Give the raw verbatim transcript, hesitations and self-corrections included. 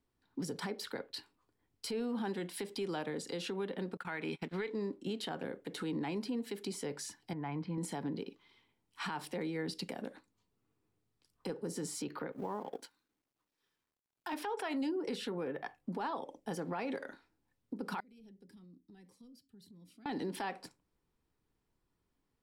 It was a typescript. two hundred fifty letters Isherwood and Bacardi had written each other between nineteen fifty-six and nineteen seventy, half their years together. It was a secret world. I felt I knew Isherwood well as a writer. Bacardi had become my close personal friend. In fact,